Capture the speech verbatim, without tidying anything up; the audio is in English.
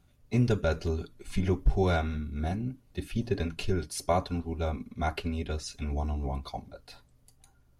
In the battle, Philopoemen defeated and killed Spartan ruler Machanidas in one-on-one combat.